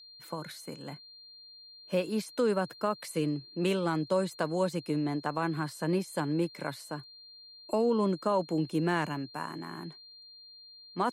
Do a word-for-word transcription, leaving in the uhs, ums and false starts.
Forcelle. He istuivat kaksin Millan toista vuosikymmentä vanhassa Nissan Micrassa, Oulun kaupunki määränpäänään.